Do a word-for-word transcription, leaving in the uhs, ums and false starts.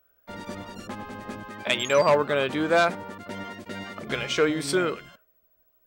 And you know how we're gonna do that? I'm gonna show you soon.